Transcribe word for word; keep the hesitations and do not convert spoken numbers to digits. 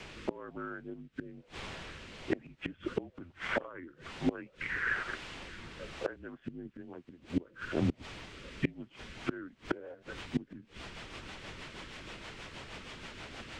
armor and everything, and he just opened fire. Like, I've never seen anything like it. Like, I mean, he was very bad with his